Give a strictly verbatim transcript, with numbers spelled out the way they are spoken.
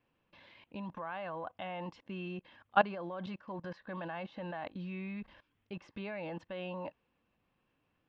in Braille and the ideological discrimination that you experience being